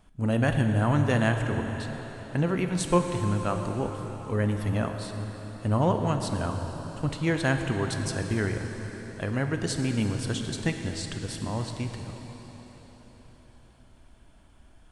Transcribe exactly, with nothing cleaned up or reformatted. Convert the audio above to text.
When I met him now and then afterwards, I never even spoke to him about the wolf, or anything else. And all at once now, twenty years afterwards in Siberia, I remember this meeting with such distinctness to the smallest detail.